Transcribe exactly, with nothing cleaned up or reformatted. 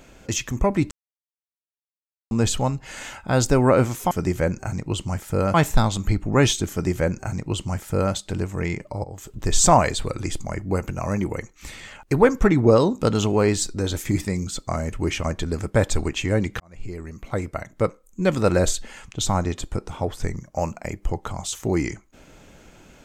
As you can probably tell on this one, as there were over five for the event, and it was my first five thousand people registered for the event, and it was my first delivery of this size, well, at least my webinar anyway. It went pretty well, but as always, there's a few things I'd wish I'd deliver better, which you only kind of hear in playback, but nevertheless, decided to put the whole thing on a podcast for you.